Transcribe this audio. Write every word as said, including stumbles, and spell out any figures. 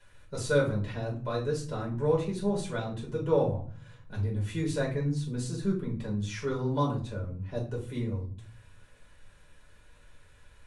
A servant had by this time brought his horse round to the door, and in a few seconds Missus Hoopington's shrill monotone had the field.